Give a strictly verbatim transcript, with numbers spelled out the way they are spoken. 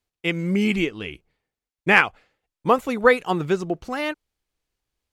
immediately. Now, monthly rate on the Visible plan,